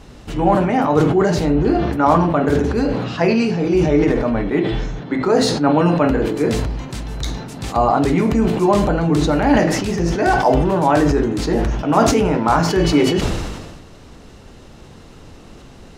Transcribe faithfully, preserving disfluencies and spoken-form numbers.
இன்னொன்றுமே அவர் கூட சேர்ந்து நானும் பண்ணுறதுக்கு highly highly highly recommended. Because நம்மளும் பண்ணுறதுக்கு அந்த யூடியூப் க்ளோன் பண்ண முடிச்சோன்னா எனக்கு சிஎஸ்எஸில் அவ்வளோ நாலேஜ் இருந்துச்சு. I'm not saying master CSS.